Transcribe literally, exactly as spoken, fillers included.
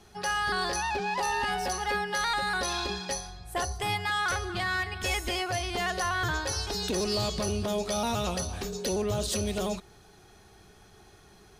तोला बंदाऊंगा तोला सुमिराऊंगा।